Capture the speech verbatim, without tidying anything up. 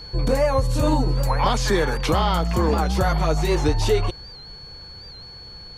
Bells too. My shit a drive through. My trap house is a chicken.